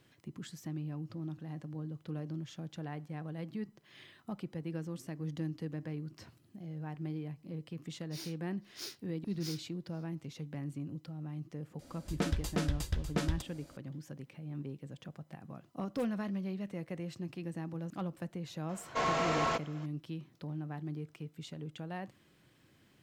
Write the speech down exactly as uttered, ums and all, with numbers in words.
típusú személyautónak lehet a boldog tulajdonossal, családjával együtt, aki pedig az országos döntőbe bejut vármegye képviseletében. Ő egy üdülési utalványt és egy benzin utalványt fog kapni, függetlenül attól, hogy a második vagy a huszadik helyen végez a csapatával. A Tolna vármegyei vetélkedésnek igazából az alapvetése az, hogy kerüljön ki Tolna vármegyét képviselő család.